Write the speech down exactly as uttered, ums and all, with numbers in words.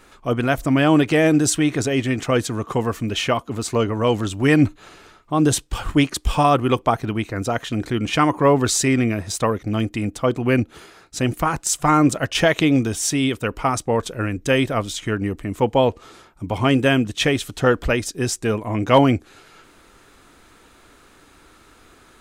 I've been left on my own again this week as Adrian tries to recover from the shock of a Sligo Rovers win. On this week's pod, we look back at the weekend's action, including Shamrock Rovers sealing a historic nineteen title win. Saint Fats fans are checking to see if their passports are in date after securing European football. And behind them, the chase for third place is still ongoing.